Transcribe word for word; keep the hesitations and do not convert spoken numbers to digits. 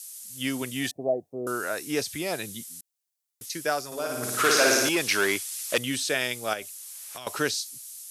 you when you used to write for uh, E S P N, and you, two thousand eleven when Chris had his knee injury, and you saying like, "Oh, Chris,